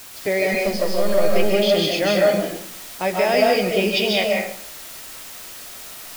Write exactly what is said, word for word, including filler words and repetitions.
Experience as a learner of English and German. I value engaging